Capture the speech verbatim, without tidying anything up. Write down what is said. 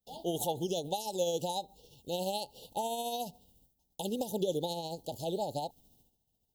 โอ้ขอบคุณอย่างมากเลยครับนะฮะอ่าอันนี้มาคนเดียวหรือมากับใครหรือเปล่าครับ